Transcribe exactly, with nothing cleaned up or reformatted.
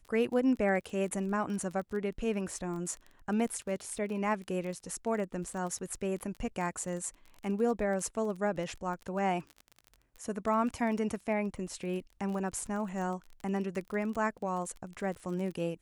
great wooden barricades and mountains of uprooted paving stones, amidst which sturdy navigators disported themselves with spades and pickaxes, and wheelbarrows full of rubbish blocked the way. So the brougham turned into Farrington Street and went up Snow Hill and under the grim black walls of dreadful Newgate.